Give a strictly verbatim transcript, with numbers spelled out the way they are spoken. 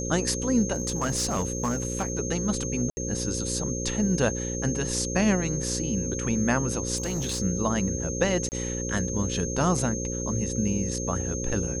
I explained that to myself by the fact that they must have been witnesses of some tender and despairing scene between Mademoiselle Stangerson lying in her bed and Monsieur Darzac on his knees by her pillow.